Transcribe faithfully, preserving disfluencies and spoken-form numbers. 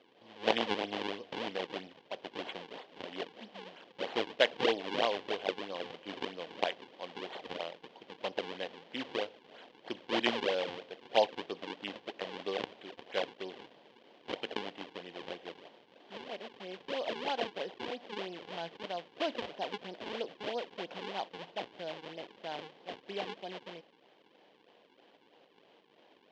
many, many new emerging applications uh, yet. Uh, so in fact, so we are also having our computing on site on this uh, quantum net in future to building the, the core capabilities to enable us to address those opportunities when it emerges. Right, okay. So a lot of exciting uh, sort of projects that we can look forward to coming out for the sector in the next, um, beyond twenty twenty.